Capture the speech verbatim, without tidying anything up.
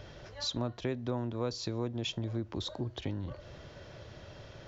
смотреть дом два сегодняшний выпуск утренний